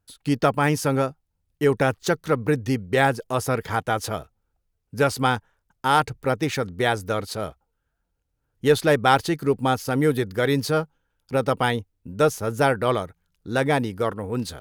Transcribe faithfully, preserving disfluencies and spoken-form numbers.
के तपाईँसँग एउटा चक्रवृद्धि ब्याज असर खाता छ जसमा आठ प्रतिशत ब्याज दर छ? यसलाई वार्षिक रूपमा संयोजित गरिन्छ र तपाईँ दस हजार डलर लगानी गर्नुहुन्छ।